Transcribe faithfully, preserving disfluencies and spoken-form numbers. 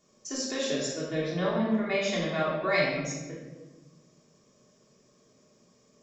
Suspicious that there's no information about brains